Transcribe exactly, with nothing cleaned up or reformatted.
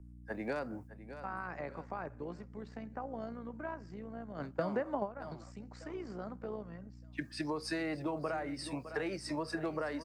Tá ligado? Tá ligado? Ah, é que eu falo, é doze por cento ao ano no Brasil, né, mano? Então demora, uns cinco, seis anos pelo menos. Tipo, se você dobrar isso em três, se você dobrar isso